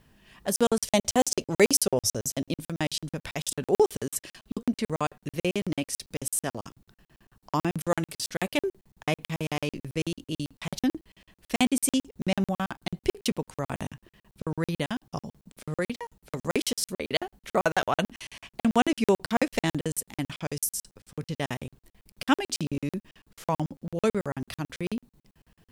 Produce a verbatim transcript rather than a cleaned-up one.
as well as fantastic resources and information for passionate authors looking to write their next bestseller. I'm Veronica Strachan, aka V E Patton, fantasy, memoir and picture book writer for Reader, oh, for Reader, Voracious Reader, try that one, and one of your co-founders and hosts for today. Coming to you from Woiwurrung country,